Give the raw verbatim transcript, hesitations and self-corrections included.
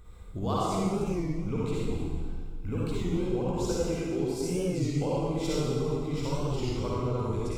ওয়াসিম উদ্দিন লক্ষ্মীপুর। লক্ষ্মীপুরে মোটরসাইকেল ও সিএনজি অটোরিকশার মুখোমুখি সংঘর্ষের ঘটনা ঘটেছে।